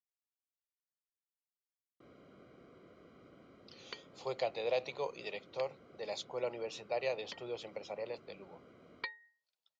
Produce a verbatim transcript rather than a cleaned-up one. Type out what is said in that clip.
Fue catedrático y director de la Escuela Universitaria de Estudios Empresariales de Lugo.